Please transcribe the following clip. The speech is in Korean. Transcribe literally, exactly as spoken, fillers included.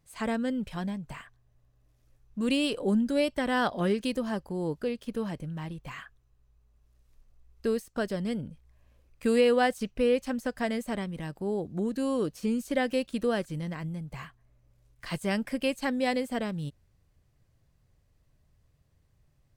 사람은 변한다. 물이 온도에 따라 얼기도 하고 끓기도 하듯 말이다. 또 스퍼전은 교회와 집회에 참석하는 사람이라고 모두 진실하게 기도하지는 않는다. 가장 크게 찬미하는 사람이